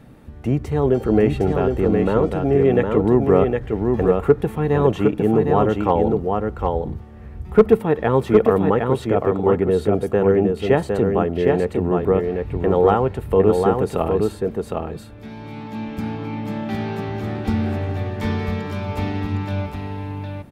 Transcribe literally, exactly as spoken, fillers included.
Detailed information Detailed about information the amount about of Myrianecta rubra and the cryptophyte algae in the water column. In the water column. Cryptophyte algae Cryptophyte are microscopic algae organisms that are ingested that are by Myrianecta rubra and allow it to photosynthesize. Allow it to photosynthesize.